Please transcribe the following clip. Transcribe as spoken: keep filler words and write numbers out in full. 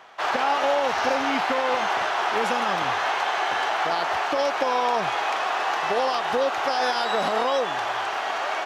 K O první kol je za nami. Tak toto bola bodka jak hrom.